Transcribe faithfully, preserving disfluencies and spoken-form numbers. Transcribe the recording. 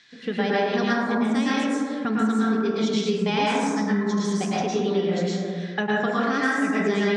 provide helpful insights from some of the industry's best and most respected leaders. Our podcasts are designed